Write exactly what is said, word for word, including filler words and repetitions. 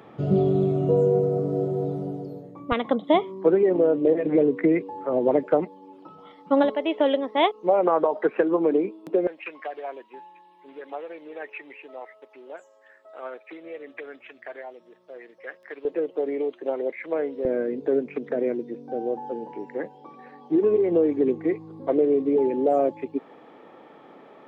வணக்கம் சார். புதிய நேயர்களுக்கு வணக்கம். உங்களை பத்தி சொல்லுங்க சார். நான் டாக்டர் செல்வமணி, இன்டர்வென்ஷன் கார்டியாலஜிஸ்ட். இங்க மதுரை மீனாட்சி மிஷன் ஹாஸ்பிட்டல்ல சீனியர் இன்டர்வென்ஷன் கார்டியாலஜிஸ்டா இருக்கேன். கிட்டத்தட்ட இப்போ ஒரு இருபத்தி நாலு வருஷமா இங்க இன்டர்வென்ஷன் கார்டியாலஜிஸ்டா ஒர்க் பண்ணிட்டு இருக்கேன். இருதய நோய்களுக்கு பண்ண வேண்டிய எல்லா சிகிச்சை